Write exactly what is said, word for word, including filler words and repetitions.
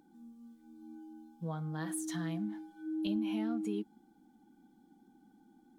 One last time. Inhale deep.